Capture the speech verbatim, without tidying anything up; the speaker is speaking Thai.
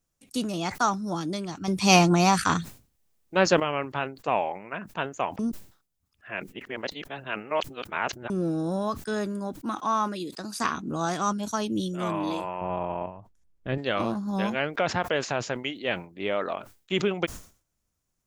กินอย่างเงี้ยต่อหัวหนึ่งอ่ะมันแพงไหมอะคะน่าจะประมาณพันสองนะพันสองหันอีกเมมเบอร์ชิพหันรถรถบัสนะโอ้เกินงบมาอ้อมมาอยู่ตั้งสามร้อยอ้อมไม่ค่อยมีเงินเลยอ๋องั้นเดี๋ยวอย่างนั้นก็ถ้าเป็นซาซิมิอย่างเดียวเหรอพี่เพิ่งไป